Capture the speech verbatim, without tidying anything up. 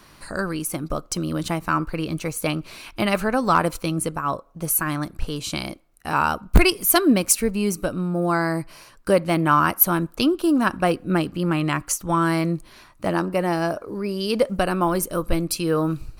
her recent book to me, which I found pretty interesting. And I've heard a lot of things about The Silent Patient. Uh, pretty some mixed reviews, but more good than not. So I'm thinking that might, might be my next one that I'm going to read, but I'm always open to